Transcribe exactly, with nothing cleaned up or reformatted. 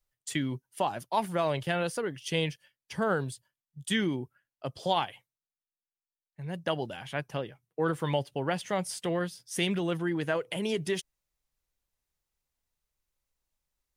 two five. Offer valid in Canada, subject to change. Terms do apply. And that Double Dash, I tell you, order from multiple restaurants, stores, same delivery without any additional